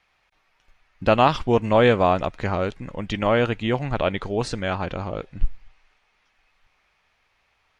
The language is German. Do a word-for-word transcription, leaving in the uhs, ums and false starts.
Danach wurden neue Wahlen abgehalten und die neue Regierung hat eine große Mehrheit erhalten.